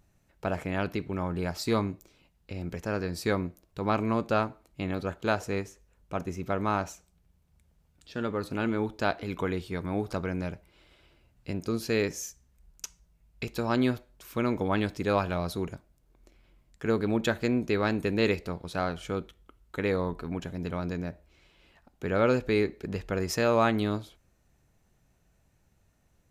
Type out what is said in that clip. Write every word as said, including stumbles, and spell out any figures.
para generar tipo una obligación en prestar atención, tomar nota en otras clases, participar más. Yo en lo personal me gusta el colegio, me gusta aprender. Entonces, estos años fueron como años tirados a la basura. Creo que mucha gente va a entender esto, o sea, yo creo que mucha gente lo va a entender. Pero haber despe- desperdiciado años